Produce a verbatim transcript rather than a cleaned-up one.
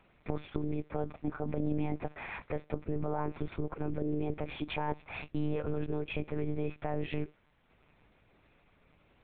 по сумме платных абонементов, доступный баланс услуг на абонементах сейчас, и нужно учитывать здесь также